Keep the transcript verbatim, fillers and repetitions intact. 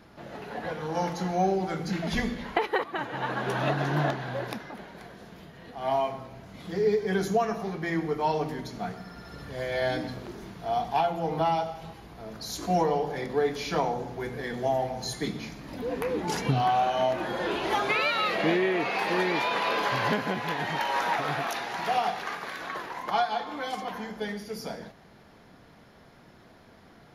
I got a little too old and too cute. um, it, it is wonderful to be with all of you tonight. And uh, I will not uh, spoil a great show with a long speech. Um, but I, I do have a few things to say.